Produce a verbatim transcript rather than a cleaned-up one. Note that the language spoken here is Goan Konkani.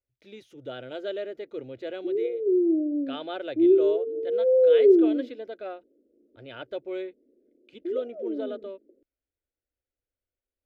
कितली सुदारणा जाल्या रे त्या कर्मचाऱ्यामदीं. कामार लागिल्लो तेन्ना कांयच कळनाशिल्लें ताका. आनी आतां पळय, कितलो निपूण जाला तो.